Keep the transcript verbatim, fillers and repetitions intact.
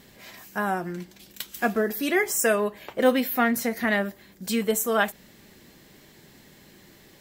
um, a bird feeder. So it'll be fun to kind of do this little activity.